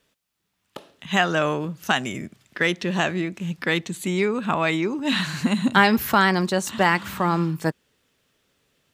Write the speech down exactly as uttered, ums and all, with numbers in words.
Hello, Fanny. Great to have you. Great to see you. How are you? I'm fine. I'm just back from the